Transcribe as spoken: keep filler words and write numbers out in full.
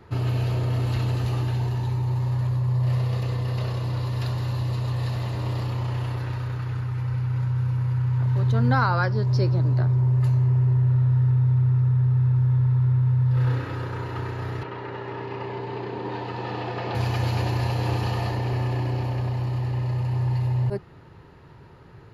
প্রচন্ড আওয়াজ হচ্ছে এখানটা।